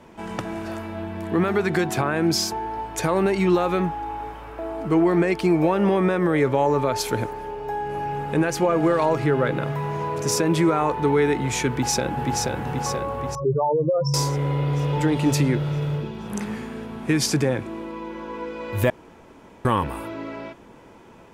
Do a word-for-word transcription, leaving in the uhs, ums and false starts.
Remember the good times? Tell him that you love him. But we're making one more memory of all of us for him. And that's why we're all here right now, to send you out the way that you should be sent, be sent, be sent, be sent. With all of us, drinking to you. Here's to Dan. That drama.